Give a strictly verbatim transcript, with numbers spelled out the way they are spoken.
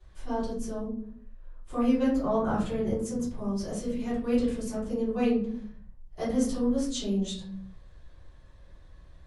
felt it so, for he went on after an instant's pause, as if he had waited for something in vain, and his tone was changed.